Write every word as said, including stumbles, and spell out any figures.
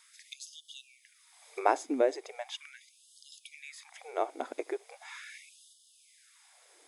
massenweise die Menschen nach Tunesien fliehen, auch nach Ägypten.